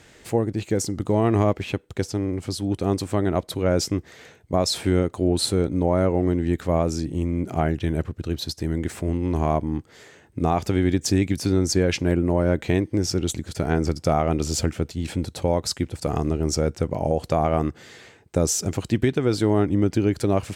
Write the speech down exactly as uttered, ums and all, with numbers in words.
Folge, die ich gestern begonnen habe. Ich habe gestern versucht anzufangen, abzureißen, was für große Neuerungen wir quasi in all den Apple-Betriebssystemen gefunden haben. Nach der W W D C gibt es dann sehr schnell neue Erkenntnisse. Das liegt auf der einen Seite daran, dass es halt vertiefende Talks gibt, auf der anderen Seite aber auch daran, dass einfach die Beta-Versionen immer direkt danach